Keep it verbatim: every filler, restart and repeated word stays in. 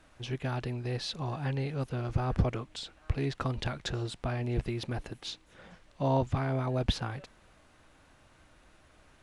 regarding this or any other of our products, please contact us by any of these methods or via our website.